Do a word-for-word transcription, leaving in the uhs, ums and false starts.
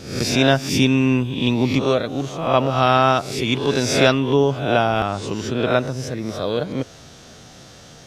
vecina sin ningún tipo de recursos. Vamos a seguir potenciando la solución de plantas desalinizadoras.